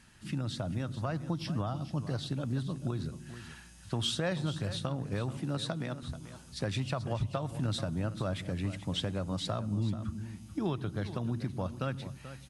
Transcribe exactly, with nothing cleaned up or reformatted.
financiamento vai continuar acontecendo a mesma coisa. Então, o cerne da questão é o financiamento. Se a gente abortar o financiamento, acho que a gente consegue avançar muito. E outra questão muito importante